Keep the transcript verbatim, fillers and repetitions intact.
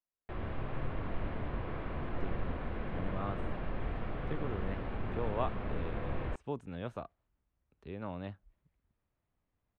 思います。ということでね、今日は、えー、スポーツの良さっていうのをね、